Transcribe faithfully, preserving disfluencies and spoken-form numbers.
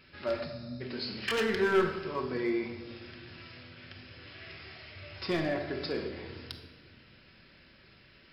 Let's get this in the freezer. It'll be ten after two.